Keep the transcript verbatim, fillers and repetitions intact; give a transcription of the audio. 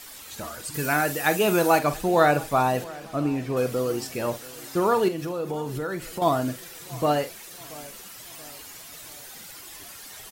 stars. Because I, I give it like a four out of five on the enjoyability scale. Thoroughly enjoyable, very fun, but